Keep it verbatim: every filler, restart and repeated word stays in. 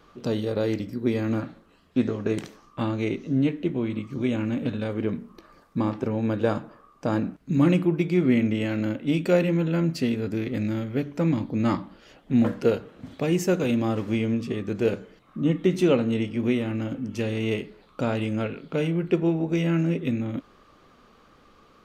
തയ്യാറായിരിക്കുകയാണ്. ഇതോടെ ആകെ ഞെട്ടിപ്പോയിരിക്കുകയാണ് എല്ലാവരും. മാത്രവുമല്ല, താൻ മണിക്കുട്ടിക്ക് വേണ്ടിയാണ് ഈ കാര്യമെല്ലാം ചെയ്തത് എന്ന് വ്യക്തമാക്കുന്ന മുത്ത് പൈസ കൈമാറുകയും ചെയ്തത് ഞെട്ടിച്ചു കളഞ്ഞിരിക്കുകയാണ് ജയയെ. കാര്യങ്ങൾ കൈവിട്ടു പോവുകയാണ് എന്ന്